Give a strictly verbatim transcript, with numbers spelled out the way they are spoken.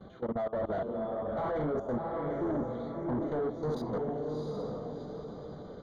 to another level. Having this huge control system